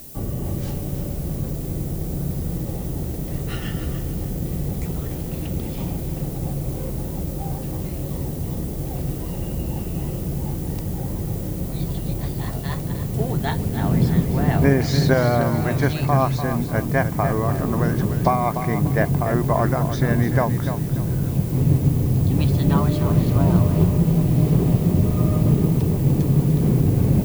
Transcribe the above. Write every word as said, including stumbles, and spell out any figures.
There's, um, we're just passing a depot. I don't know whether it's a barking depot, but I don't see any dogs. You missed a Norwich one as well.